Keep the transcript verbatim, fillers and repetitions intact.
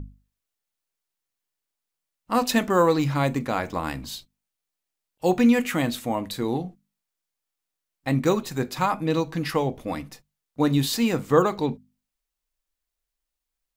I'll temporarily hide the guidelines. Open your Transform tool and go to the top middle control point. When you see a vertical